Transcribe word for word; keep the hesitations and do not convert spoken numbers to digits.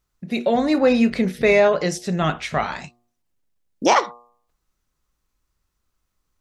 The only way you can fail is to not try. Yeah.